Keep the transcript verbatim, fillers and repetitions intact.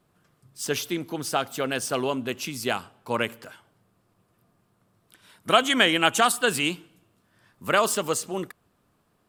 să știm cum să acționăm, să luăm decizia corectă. Dragii mei, în această zi vreau să vă spun